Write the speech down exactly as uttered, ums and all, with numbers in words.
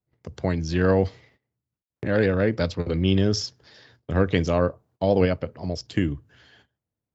the point zero area, right? That's where the mean is. The hurricanes are all the way up at almost two.